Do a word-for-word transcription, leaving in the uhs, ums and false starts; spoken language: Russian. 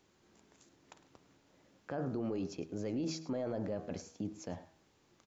как думаете зависит моя нога проститься